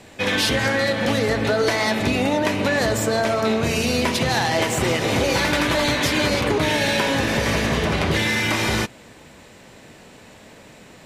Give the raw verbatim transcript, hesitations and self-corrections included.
Share it with the Laugh Universal, rejoice it in the magic room.